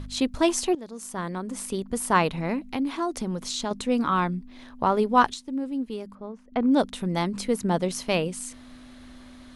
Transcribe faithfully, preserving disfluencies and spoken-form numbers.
She placed her little son on the seat beside her and held him with sheltering arm while he watched the moving vehicles and looked from them to his mother's face.